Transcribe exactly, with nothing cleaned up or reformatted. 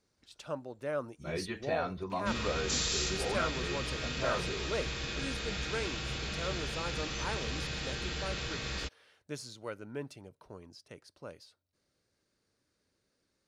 It's tumbled down the east Major wall towns along the road. This town was once a massive lake, but it has been drained, so the town resides on islands connected by bridges. This is where the minting of coins takes place.